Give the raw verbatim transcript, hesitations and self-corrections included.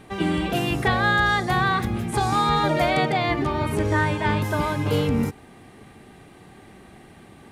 いいからそれでもスカイライトに